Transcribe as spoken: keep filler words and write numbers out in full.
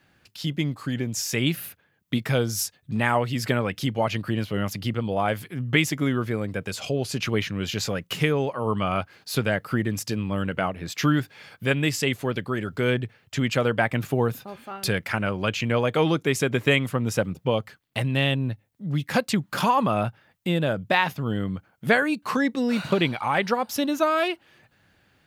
keeping Credence safe because now he's going to like keep watching Credence, but he wants to keep him alive, basically revealing that this whole situation was just to like kill Irma so that Credence didn't learn about his truth. Then they say for the greater good to each other back and forth oh, to kind of let you know like, oh, look, they said the thing from the seventh book. And then we cut to Kama in a bathroom, very creepily putting eye drops in his eye.